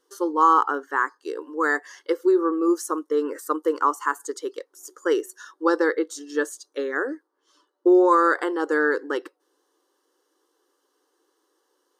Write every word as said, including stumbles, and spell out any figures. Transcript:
The law of vacuum, where if we remove something, something else has to take its place, whether it's just air or another like